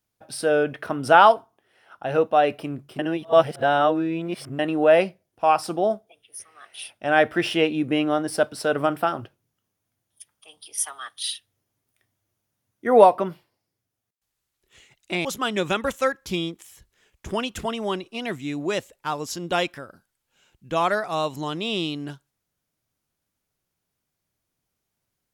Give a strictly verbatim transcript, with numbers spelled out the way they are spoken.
episode comes out. I hope I can continue in any way possible. Thank you so much. And I appreciate you being on this episode of Unfound. Thank you so much. You're welcome. And it was my November thirteenth, twenty twenty-one interview with Allison Diker, daughter of Lonene